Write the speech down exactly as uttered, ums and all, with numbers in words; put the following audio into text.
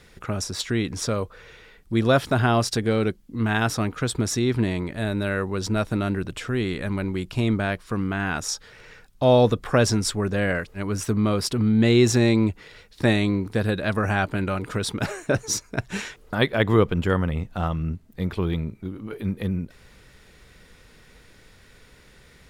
across the street. And so we left the house to go to Mass on Christmas evening, and there was nothing under the tree. And when we came back from Mass, all the presents were there. It was the most amazing thing that had ever happened on Christmas. I, I grew up in Germany, um, including in... in